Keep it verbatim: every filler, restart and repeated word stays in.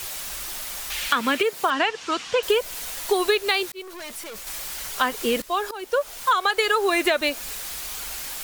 আমাদের পাড়ার প্রত্যেকের কোভিড নাইন্টিন হয়েছে, আর এরপর হয়তো আমাদেরও হয়ে যাবে।